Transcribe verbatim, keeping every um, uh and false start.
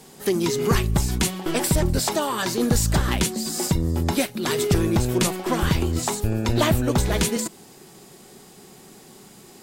Nothing is bright except the stars in the skies. Yet life's journey is full of cries. Life looks like this.